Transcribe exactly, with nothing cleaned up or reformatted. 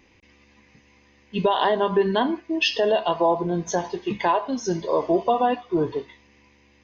Die bei einer benannten Stelle erworbenen Zertifikate sind europaweit gültig.